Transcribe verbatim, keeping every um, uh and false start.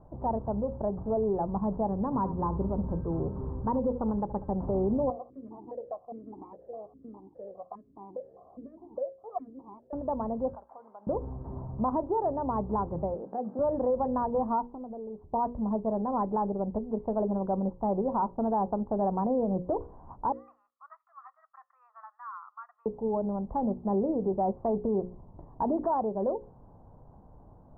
ಕರೆತಂದು ಪ್ರಜ್ವಲ್ ಮಹಜರನ್ನ ಮಾಡಲಾಗಿರುವಂಥದ್ದು. ಮನೆಗೆ ಸಂಬಂಧಪಟ್ಟಂತೆ ಇನ್ನೂ ಹಾಸನದ ಮನೆಗೆ ಕರ್ಕೊಂಡು ಬಂದು ಮಹಜರನ್ನ ಮಾಡಲಾಗಿದೆ. ಪ್ರಜ್ವಲ್ ರೇವಣ್ಣಗೆ ಹಾಸನದಲ್ಲಿ ಸ್ಪಾಟ್ ಮಹಜರನ್ನ ಮಾಡಲಾಗಿರುವಂಥದ್ದು ದೃಶ್ಯಗಳನ್ನು ನಾವು ಗಮನಿಸ್ತಾ ಇದ್ದೀವಿ. ಹಾಸನದ ಸಂಸದರ ಮನೆ ಏನಿತ್ತು ಅಲ್ಲಿ ಒಂದಷ್ಟು ಮಹಜರ ಪ್ರಕ್ರಿಯೆಗಳನ್ನ ಮಾಡಬೇಕು ಅನ್ನುವಂಥ ನಿಟ್ಟಿನಲ್ಲಿ ಇದೀಗ ಎಸ್ ಐ ಟಿ ಅಧಿಕಾರಿಗಳು